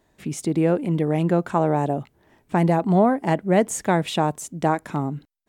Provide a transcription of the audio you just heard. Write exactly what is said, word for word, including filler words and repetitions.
studio in Durango, Colorado. Find out more at red scarf shots dot com.